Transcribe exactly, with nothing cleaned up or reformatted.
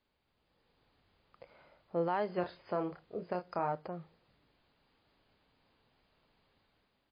лазерсон заката